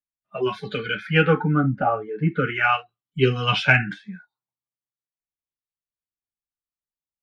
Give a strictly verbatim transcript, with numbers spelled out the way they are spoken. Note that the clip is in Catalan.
a la fotografia documental i editorial i a la docència.